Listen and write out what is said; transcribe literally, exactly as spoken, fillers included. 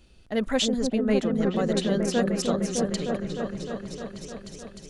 An impression has been made on him by the turn circumstances have taken.